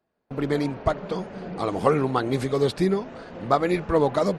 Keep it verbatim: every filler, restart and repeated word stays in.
El primer impacto, a lo mejor en un magnífico destino, va a venir provocado